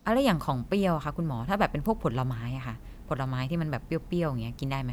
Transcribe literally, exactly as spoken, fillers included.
อะไรอย่างของเปรี้ยวค่ะคุณหมอถ้าแบบเป็นพวกผลไม้อะค่ะผลไม้ที่มันแบบเปรี้ยวๆอย่างเงี้ยกินได้ไหม